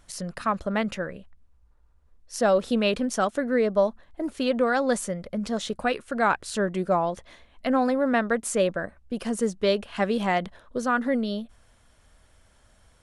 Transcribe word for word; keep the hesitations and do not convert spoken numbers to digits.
and complimentary. So he made himself agreeable, and Theodora listened until she quite forgot Sir Dugald, and only remembered Saber because his big, heavy head was on her knee